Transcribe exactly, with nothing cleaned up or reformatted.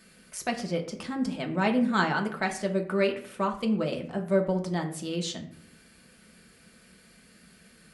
expected it to come to him riding high on the crest of a great frothing wave of verbal denunciation.